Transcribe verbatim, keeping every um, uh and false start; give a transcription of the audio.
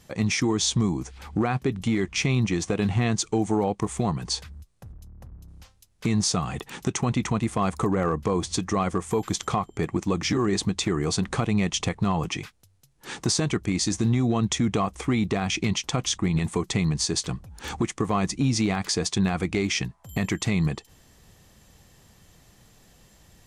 ensures smooth, rapid gear changes that enhance overall performance. Inside, the twenty twenty-five Carrera boasts a driver-focused cockpit with luxurious materials and cutting-edge technology. The centerpiece is the new twelve point three inch touchscreen infotainment system, which provides easy access to navigation, entertainment,